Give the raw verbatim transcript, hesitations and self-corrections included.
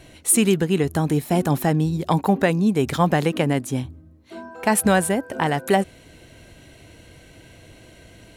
Célébrez le temps des fêtes en famille en compagnie des grands ballets canadiens. Casse-noisette à la place...